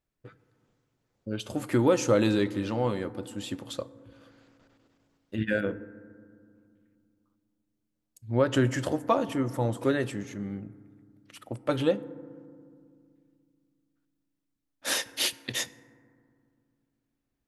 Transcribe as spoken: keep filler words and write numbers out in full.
Euh, Je trouve que ouais, je suis à l'aise avec les gens, il n'y a pas de souci pour ça. Et euh, ouais, tu, tu trouves pas? Tu, enfin, on se connaît, tu, tu, tu trouves pas que je l'ai?